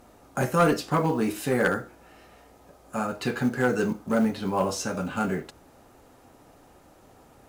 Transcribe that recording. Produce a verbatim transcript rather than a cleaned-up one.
I thought it's probably fair uh, to compare the Remington Wallace seven hundred